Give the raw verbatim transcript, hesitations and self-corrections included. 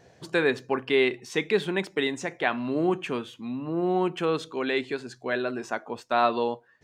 Ustedes, porque sé que es una experiencia que a muchos, muchos colegios, escuelas les ha costado.